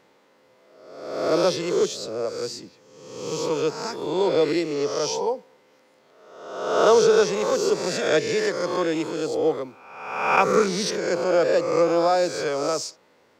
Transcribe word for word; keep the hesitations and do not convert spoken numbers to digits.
Нам даже не хочется просить. Потому что уже так много времени прошло. Нам уже даже не хочется просить о детях, которые не ходят с Богом. О привычках, которые опять прорываются. У нас